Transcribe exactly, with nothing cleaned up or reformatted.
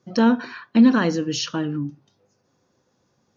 Eine Reisebeschreibung.